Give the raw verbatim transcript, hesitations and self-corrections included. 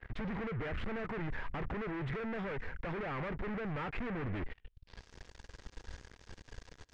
যদি কোনো ব্যবসা না করি আর কোনো রোজগার না হয় তাহলে আমার পরিবার না খেয়ে মরবে।